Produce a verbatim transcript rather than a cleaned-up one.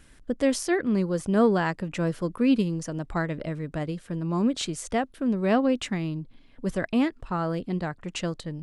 But there certainly was no lack of joyful greetings on the part of everybody from the moment she stepped from the railway train with her Aunt Polly and Doctor Chilton.